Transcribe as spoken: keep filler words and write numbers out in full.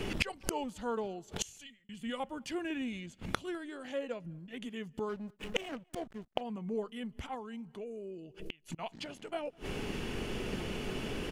Jump those hurdles, seize the opportunities, clear your head of negative burdens, and focus on the more empowering goal. It's not just about